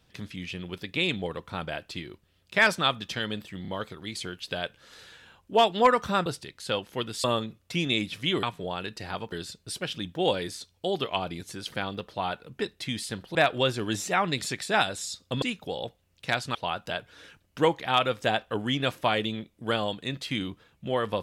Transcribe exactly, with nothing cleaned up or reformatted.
confusion with the game Mortal Kombat two. Kasnov determined through market research that while Mortal Kombat, so for the young teenage viewer wanted to have others, especially boys, older audiences found the plot a bit too simple. That was a resounding success. A sequel, Kasnov plot that broke out of that arena fighting realm into more of a